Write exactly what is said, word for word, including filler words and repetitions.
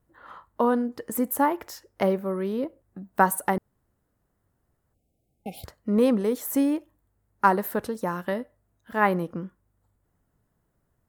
Und sie zeigt Avery, was ein macht, nämlich sie alle Vierteljahre reinigen.